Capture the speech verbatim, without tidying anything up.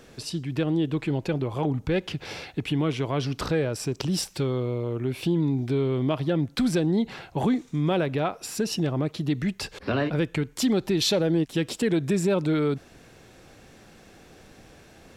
Aussi du dernier documentaire de Raoul Peck. Et puis moi, je rajouterai à cette liste euh, le film de Mariam Touzani, Rue Malaga. C'est Cinérama qui débute avec Timothée Chalamet qui a quitté le désert de...